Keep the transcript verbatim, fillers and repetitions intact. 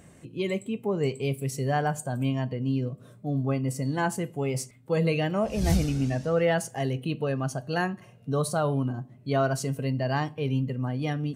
Y el equipo de F C Dallas también ha tenido un buen desenlace, pues, pues le ganó en las eliminatorias al equipo de Mazatlán dos a uno, y ahora se enfrentarán el Inter Miami